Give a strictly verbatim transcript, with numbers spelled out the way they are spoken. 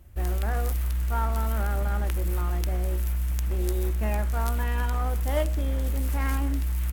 Good holiday. Be careful now, take heed in time.